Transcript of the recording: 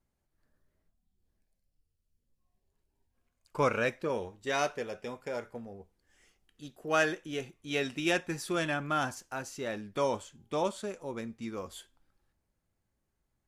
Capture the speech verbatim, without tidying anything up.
Correcto, ya te la tengo que dar como... ¿Y cuál? Y, es- y el día te suena más hacia el dos, doce o veintidós.